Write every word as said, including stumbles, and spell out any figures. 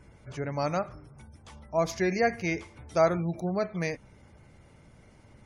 जुर्माना। ऑस्ट्रेलिया के दारुल हुकूमत में